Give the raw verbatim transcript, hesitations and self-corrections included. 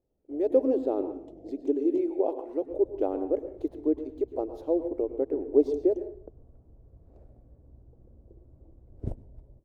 مےٚ توٚگ نہٕ زان زِ گِلہری ہیوٗ اکھ لۄکُٹ جانور کِتھ پٲٹھۍ ہیٚکہِ پنٛژاہو فُٹو پٮ۪ٹھ ؤسۍ پٮ۪تھ